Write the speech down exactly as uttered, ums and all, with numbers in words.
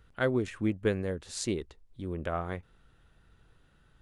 I wish we'd been there to see it, you and I.